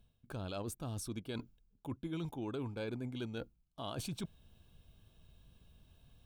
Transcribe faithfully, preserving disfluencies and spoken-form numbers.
കാലാവസ്ഥ ആസ്വദിക്കാൻ കുട്ടികളും കൂടെ ഉണ്ടായിരുന്നെങ്കിൽ എന്ന് ആശിച്ചു.